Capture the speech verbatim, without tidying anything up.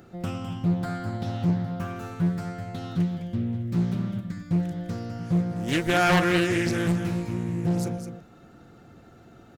You got reason.